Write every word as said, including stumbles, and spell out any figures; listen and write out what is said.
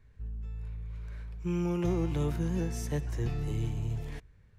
මුළු ලොව සැතපේ